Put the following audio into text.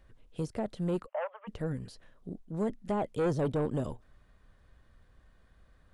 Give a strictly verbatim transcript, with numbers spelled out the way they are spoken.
He's got to make all the returns. What that is, I don't know.